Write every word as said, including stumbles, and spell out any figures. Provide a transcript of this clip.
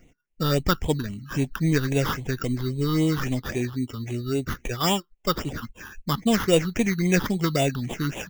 Euh, pas de problème, j'ai tous mes réglages faits comme je veux, j'ai l'anti-aliasing comme je veux, et cetera. Pas de souci. Maintenant, je vais ajouter l'illumination globale, donc je vais ici